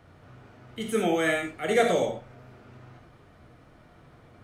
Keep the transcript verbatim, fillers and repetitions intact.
いつも応援ありがとう。